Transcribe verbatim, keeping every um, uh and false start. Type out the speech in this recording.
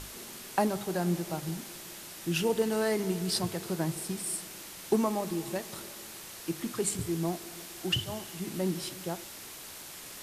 à Notre-Dame de Paris, le jour de Noël mille huit cent quatre-vingt-six, au moment des vêpres, et plus précisément au chant du Magnificat.